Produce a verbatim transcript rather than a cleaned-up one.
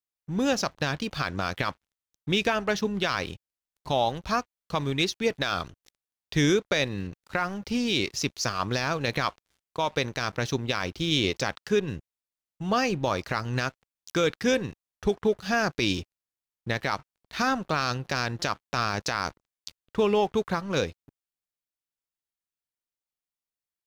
เมื่อสัปดาห์ที่ผ่านมาครับมีการประชุมใหญ่ของพรรคคอมมิวนิสต์เวียดนามถือเป็นครั้งที่สิบสามแล้วนะครับก็เป็นการประชุมใหญ่ที่จัดขึ้นไม่บ่อยครั้งนักเกิดขึ้นทุกๆห้าปีนะครับท่ามกลางการจับตาจากทั่วโลกทุกครั้งเลย